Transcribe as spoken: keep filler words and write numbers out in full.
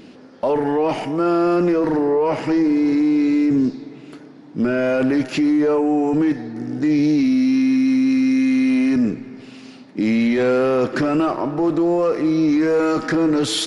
الرحمن الرحيم مالك يوم الدين إياك نعبد وإياك نستعين